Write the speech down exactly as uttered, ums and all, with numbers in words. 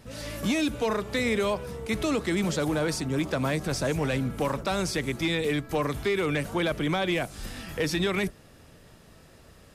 Y el portero, que todos los que vimos alguna vez, señorita maestra, sabemos la importancia que tiene el portero en una escuela primaria, el señor Néstor